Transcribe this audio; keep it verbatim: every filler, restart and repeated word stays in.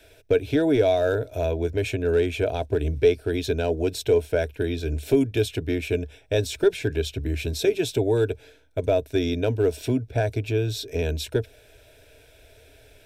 But here we are uh, with Mission Eurasia operating bakeries and now wood stove factories and food distribution and scripture distribution. Say just a word about the number of food packages and script.